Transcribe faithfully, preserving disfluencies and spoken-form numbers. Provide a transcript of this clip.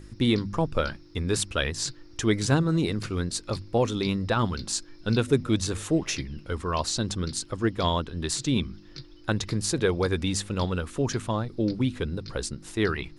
be improper, in this place, to examine the influence of bodily endowments and of the goods of fortune over our sentiments of regard and esteem, and to consider whether these phenomena fortify or weaken the present theory.